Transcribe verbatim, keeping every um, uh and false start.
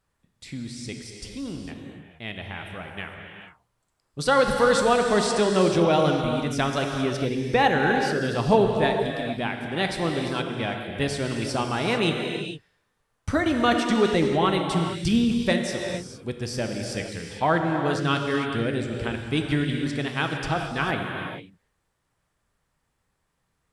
two sixteen and a half right now. We'll start with the first one. Of course, still no Joel Embiid. It sounds like he is getting better, so there's a hope that he can be back for the next one, but he's not going to be back for this one. And we saw Miami pretty much do what they wanted to defensively with the seventy-sixers. Harden was not very good, as we kind of figured he was going to have a tough night.